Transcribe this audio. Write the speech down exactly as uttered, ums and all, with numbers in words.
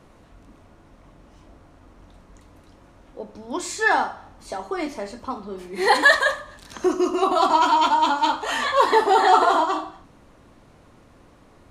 我不是，小慧才是胖头鱼。